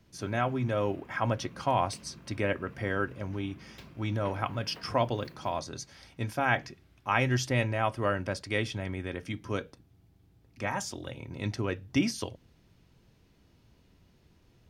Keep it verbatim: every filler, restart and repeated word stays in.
So now we know how much it costs to get it repaired, and we we know how much trouble it causes. In fact, I understand now through our investigation, Amy, that if you put gasoline into a diesel,